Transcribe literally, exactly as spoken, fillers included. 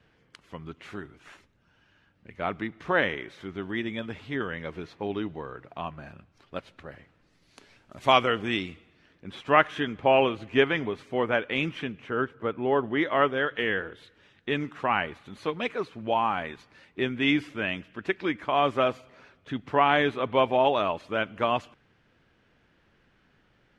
from the truth. May God be praised through the reading and the hearing of his holy word. Amen. Let's pray. Father, the instruction Paul is giving was for that ancient church, but Lord, we are their heirs in Christ. And so make us wise in these things, particularly cause us to prize above all else that gospel